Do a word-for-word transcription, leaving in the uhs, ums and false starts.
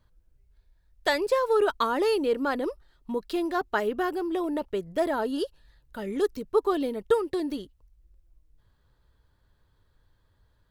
తంజావూరు ఆలయ నిర్మాణం, ముఖ్యంగా పైభాగంలో ఉన్న పెద్ద రాయి, కళ్ళు తిప్పుకోలేనట్టు ఉంటుంది.